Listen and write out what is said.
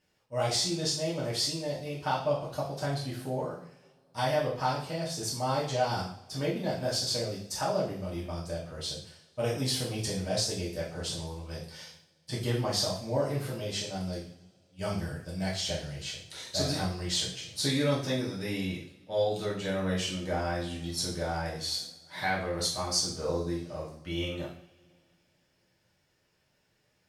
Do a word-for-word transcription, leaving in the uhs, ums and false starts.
Or I see this name and I've seen that name pop up a couple times before. I have a podcast. It's my job to maybe not necessarily tell everybody about that person, but at least for me to investigate that person a little bit, to give myself more information on the younger, the next generation that so the, I'm researching. So you don't think that the older generation guys, jiu-jitsu guys, have a responsibility of being